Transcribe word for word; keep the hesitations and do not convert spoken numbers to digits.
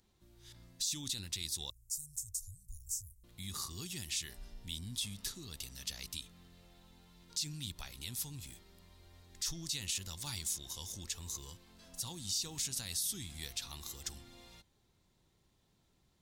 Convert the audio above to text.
修建了这座兼具城堡式与合院式民居特点的宅地。经历百年风雨，初建时的外府和护城河早已消失在岁月长河中。